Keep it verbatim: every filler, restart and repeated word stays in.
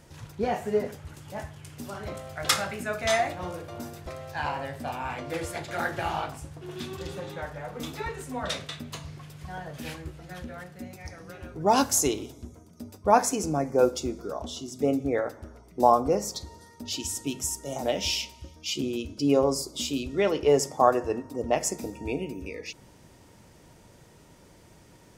Yes, it is. Yep. Come on in. Are the puppies okay? Oh, they're fine. Ah, they're fine. They're such guard dogs. They're such guard dogs. What are you doing this morning? Not a darn, not a darn thing. I gotta run over. Roxy. Roxy's my go-to girl. She's been here longest. She speaks Spanish. She deals, she really is part of the, the Mexican community here.